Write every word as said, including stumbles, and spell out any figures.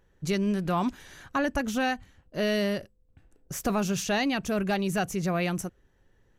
Dzienny Dom, ale także y, stowarzyszenia czy organizacje działające